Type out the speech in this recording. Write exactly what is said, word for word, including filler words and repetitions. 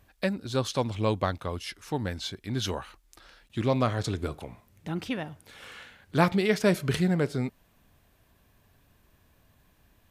en zelfstandig loopbaancoach voor mensen in de zorg. Jolanda, hartelijk welkom. Dank je wel. Laat me eerst even beginnen met een